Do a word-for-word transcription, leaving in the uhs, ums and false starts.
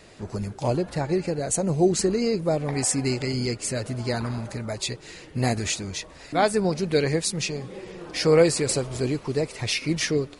بکنیم. قالب تغییر کرده، اصلا حوصله یک برنامه سی دقیقه یک ساعتی دیگه الان ممکنه بچه نداشته باشه. بعضی موجود داره حفظ میشه. شورای سیاستگذاری کودک تشکیل شد،